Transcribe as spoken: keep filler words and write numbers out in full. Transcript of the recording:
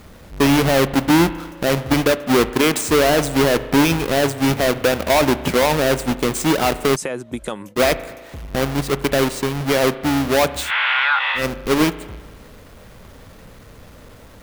So you have to do and build up your grades. So as we are doing, as we have done all it wrong, as we can see our face has become black, and Miss Okita is saying we have to watch and everything.